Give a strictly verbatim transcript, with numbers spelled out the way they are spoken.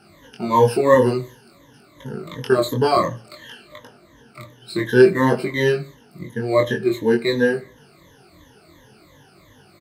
on all four of them uh, across the bottom. Six eight drops again. You can watch it just wick in there.